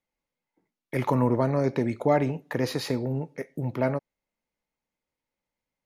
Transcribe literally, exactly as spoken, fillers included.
El conurbano de Tebicuary crece según un plano